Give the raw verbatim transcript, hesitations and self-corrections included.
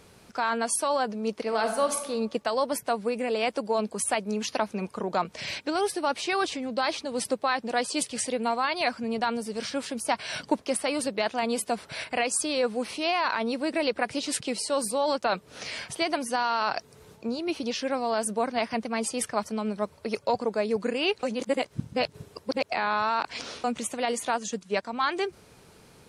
Анна Соло, Дмитрий Лазовский и Никита Лобостов выиграли эту гонку с одним штрафным кругом. Белорусы вообще очень удачно выступают на российских соревнованиях. На недавно завершившемся Кубке Союза биатлонистов России в Уфе они выиграли практически все золото. Следом за ними финишировала сборная Ханты-Мансийского автономного округа Югры. Он представляли сразу же две команды.